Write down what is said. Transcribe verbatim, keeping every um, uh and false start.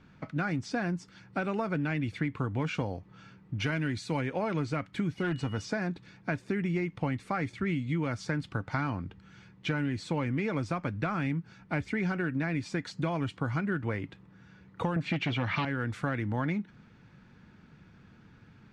up nine cents at eleven ninety-three per bushel. January soy oil is up two-thirds of a cent at thirty-eight point five three U S cents per pound. January soy meal is up a dime at three hundred ninety-six dollars per hundredweight. Corn futures are higher on Friday morning,